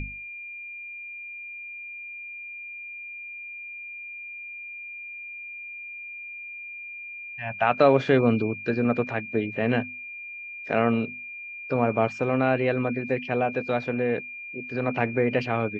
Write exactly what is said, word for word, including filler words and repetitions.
হ্যাঁ, তা তো অবশ্যই বন্ধু, উত্তেজনা তো থাকবেই, তাই না? কারণ তোমার বার্সেলোনা রিয়াল মাদ্রিদের খেলাতে তো আসলে উত্তেজনা থাকবে, এটা স্বাভাবিক।